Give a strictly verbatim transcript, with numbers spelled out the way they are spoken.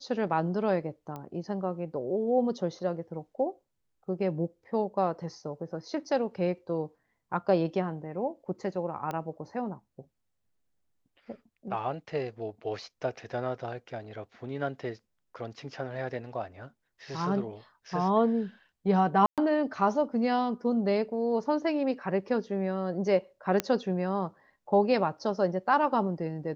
콘텐츠를 만들어야겠다. 이 생각이 너무 절실하게 들었고, 그게 목표가 됐어. 그래서 실제로 계획도 아까 얘기한 대로 구체적으로 알아보고 세워놨고. 나한테 뭐 멋있다, 대단하다 할 게 아니라 본인한테 그런 칭찬을 해야 되는 거 아니야? 아니, 스스로, 스스, 아니, 야, 나는 가서 그냥 돈 내고 선생님이 가르쳐 주면, 이제 가르쳐 주면 거기에 맞춰서 이제 따라가면 되는데,